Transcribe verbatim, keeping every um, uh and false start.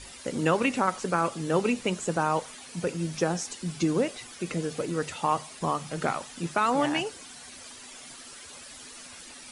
that nobody talks about, nobody thinks about, but you just do it because it's what you were taught long ago. You following yeah. me?